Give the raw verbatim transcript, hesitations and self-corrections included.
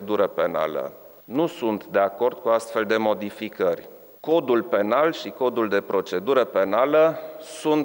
procedură penală. Nu sunt de acord cu astfel de modificări. Codul penal și codul de procedură penală sunt